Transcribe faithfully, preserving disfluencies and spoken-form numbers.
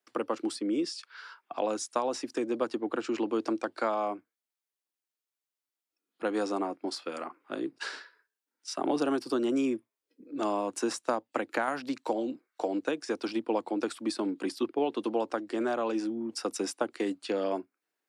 prepáč, musím ísť, ale stále si v tej debate pokračuješ, lebo je tam taká previazaná atmosféra. Hej. Samozrejme, toto není uh, cesta pre každý kon- kontext, ja to vždy podľa kontextu by som pristupoval, toto bola tak generalizujúca cesta, keď uh,